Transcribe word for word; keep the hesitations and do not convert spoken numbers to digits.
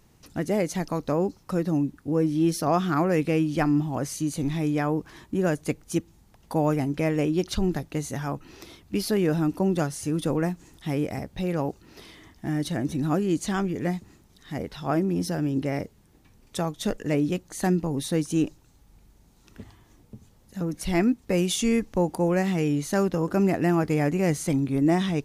或者係察覺到佢同會議所考慮嘅任何事情係有呢個直接個人嘅利益衝突嘅時候，必須要向工作小組呢係誒披露。誒詳情可以參閱呢係台面上面嘅作出利益申報須知。就請秘書報告呢係收到今日呢，我哋有啲嘅成員呢係